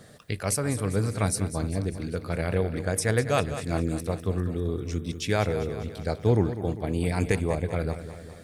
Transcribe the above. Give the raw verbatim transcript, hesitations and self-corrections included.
E Casa de Insolvență Transilvania, de pildă, care are obligația legală, fiind administratorul judiciar, lichidatorul companiei anterioare care a dat